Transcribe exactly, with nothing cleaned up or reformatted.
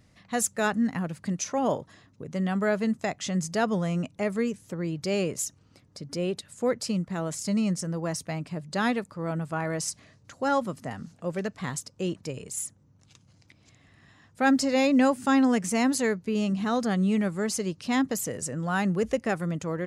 has gotten out of control, with the number of infections doubling every three days. To date, fourteen Palestinians in the West Bank have died of coronavirus, twelve of them over the past eight days. From today, no final exams are being held on university campuses in line with the government order